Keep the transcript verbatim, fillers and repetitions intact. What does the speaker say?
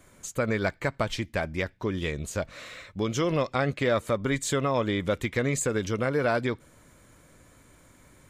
sta nella capacità di accoglienza. Buongiorno anche a Fabrizio Noli, vaticanista del Giornale Radio.